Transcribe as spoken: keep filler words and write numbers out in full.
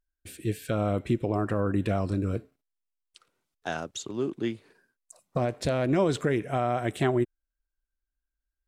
if, if uh, people aren't already dialed into it. Absolutely. But uh, no, it was great. Uh, I can't wait